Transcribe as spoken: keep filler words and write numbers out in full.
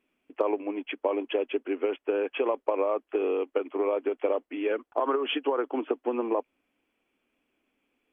spitalul municipal în ceea ce privește cel aparat uh, pentru radioterapie. Am reușit oarecum să punem la